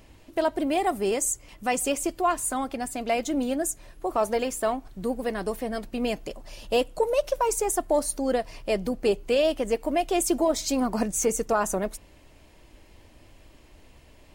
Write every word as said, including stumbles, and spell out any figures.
Pela primeira vez, vai ser situação aqui na Assembleia de Minas por causa da eleição do governador Fernando Pimentel. É, como é que vai ser essa postura é, do P T? Quer dizer, como é que é esse gostinho agora de ser situação, né?